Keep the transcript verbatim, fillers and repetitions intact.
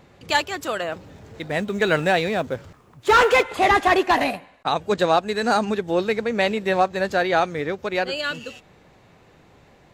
क्या क्या छोड़े हम? कि बहन तुम क्या लड़ने आई हो यहाँ पे? जान के छेड़ाछाड़ी कर रहे हैं। आपको जवाब नहीं देना, आप मुझे बोल रहे कि भाई मैं नहीं जवाब देना चाह रही, आप मेरे ऊपर यार। नहीं, आप